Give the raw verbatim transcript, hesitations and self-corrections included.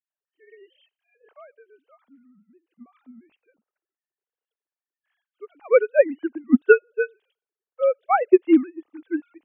ich eine Sache mitmachen möchte. So, aber das eigentliche Benutzen, das zweite Thema ist natürlich